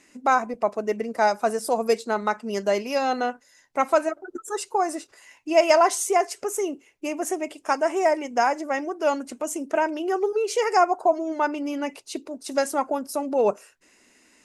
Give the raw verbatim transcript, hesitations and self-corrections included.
Barbie para poder brincar, fazer sorvete na maquininha da Eliana, para fazer essas coisas. E aí elas se, tipo assim, e aí você vê que cada realidade vai mudando. Tipo assim, para mim eu não me enxergava como uma menina que tipo tivesse uma condição boa.